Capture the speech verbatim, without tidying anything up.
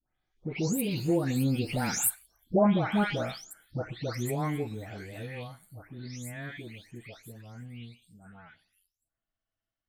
Huku hii mvua ni nyingi sana, kwamba hata katika viwango vya hali ya hewa asilimia yake imefika themanini na nane.